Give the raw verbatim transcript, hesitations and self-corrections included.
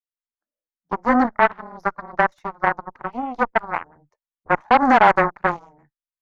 Єдиним органом законодавчої влади в Україні є парламент – Верховна Рада України.